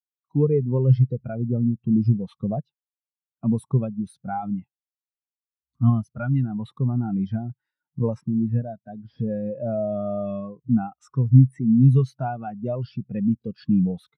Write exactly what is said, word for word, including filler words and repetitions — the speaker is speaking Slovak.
Skôr je dôležité pravidelne tú lyžu voskovať a voskovať ju správne. No a správne navoskovaná lyža vlastne vyzerá tak, že e, na sklznici nezostáva ďalší prebytočný vosk.